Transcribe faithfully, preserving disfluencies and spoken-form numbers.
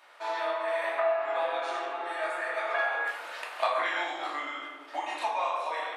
아 그리고 그 모니터가 거의